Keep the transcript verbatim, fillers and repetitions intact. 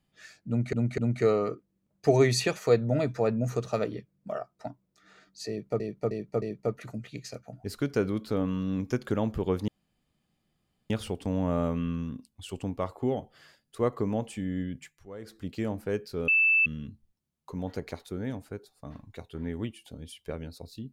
Donc donc donc heu, pour réussir, faut être bon et pour être bon, faut travailler. Voilà, point. C'est pas pas pas pas plus compliqué que ça pour moi. Est-ce que tu as d'autres, hem, peut-être que là, on peut revenir sur ton, hem, sur ton parcours. Toi, comment tu tu pourrais expliquer, en fait, hem, comment tu as cartonné, en fait? Enfin, cartonné, oui, tu t'en es super bien sorti.